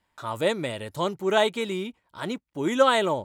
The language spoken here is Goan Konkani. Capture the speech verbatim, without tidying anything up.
हांवें मॅरेथॉन पुराय केली आनी पयलों आयलों.